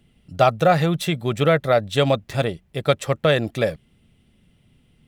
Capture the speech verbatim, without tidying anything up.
ଦାଦ୍ରା ହେଉଛି ଗୁଜରାଟ ରାଜ୍ୟ ମଧ୍ୟରେ ଏକ ଛୋଟ ଏନକ୍ଲେଭ ।